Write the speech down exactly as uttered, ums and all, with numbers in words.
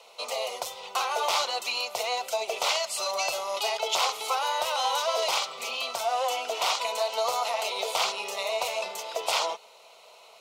I wanna be there for you, so I know that you're fine. Be mine, how can I know how you feel?